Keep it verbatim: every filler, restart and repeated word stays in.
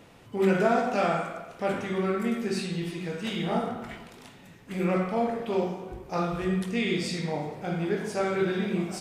Una data particolarmente significativa in rapporto al ventesimo anniversario dell'inizio